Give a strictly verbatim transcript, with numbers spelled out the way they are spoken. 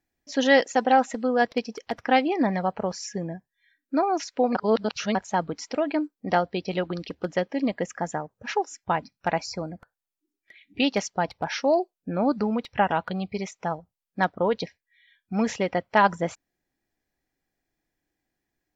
Уже собрался было ответить откровенно на вопрос сына, но, вспомнил отца быть строгим, дал Пете легонький подзатыльник и сказал: «Пошел спать, поросенок». Петя спать пошел, но думать про рака не перестал. Напротив, мысль эта так засела